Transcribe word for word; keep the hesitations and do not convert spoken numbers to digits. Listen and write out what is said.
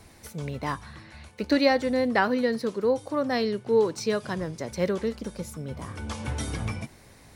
있습니다. 빅토리아주는 나흘 연속으로 코로나십구 지역 감염자 제로를 기록했습니다.